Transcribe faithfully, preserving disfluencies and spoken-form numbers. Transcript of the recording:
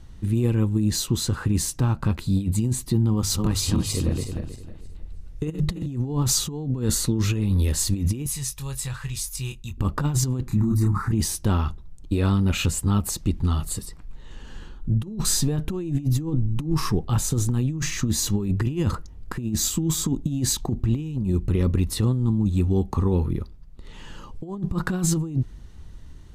вера в Иисуса Христа как единственного Спасителя. Это его особое служение – свидетельствовать о Христе и показывать людям Христа. Иоанна шестнадцать пятнадцать. Дух Святой ведет душу, осознающую свой грех, к Иисусу и искуплению, приобретенному Его кровью. Он показывает